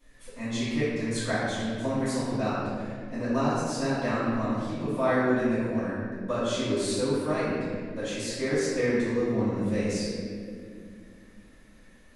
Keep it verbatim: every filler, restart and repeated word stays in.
and she kicked and scratched and flung herself about, and at last sat down upon a heap of firewood in the corner, but she was so frightened that she scarce dared to look one in the face.